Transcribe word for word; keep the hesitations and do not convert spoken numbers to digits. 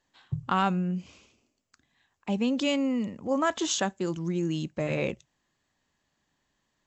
Um, I think in, well, not just Sheffield really, but